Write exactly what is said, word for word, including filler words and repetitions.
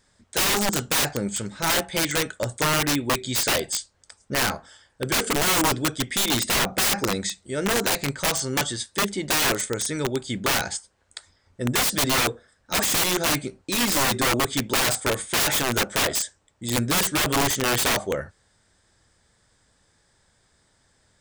thousands of backlinks from high PageRank authority wiki sites. Now, if you're familiar with Wikipedia style backlinks, you'll know that can cost as much as fifty dollars for a single wiki blast. In this video, I'll show you how you can easily do a wiki blast for a fraction of the price using this revolutionary software.